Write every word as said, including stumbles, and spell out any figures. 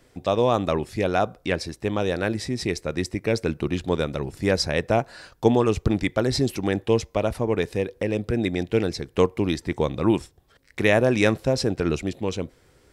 Juntado a Andalucía Lab y al Sistema de Análisis y Estadísticas del Turismo de Andalucía, SAETA, como los principales instrumentos para favorecer el emprendimiento en el sector turístico andaluz. Crear alianzas entre los mismos empresarios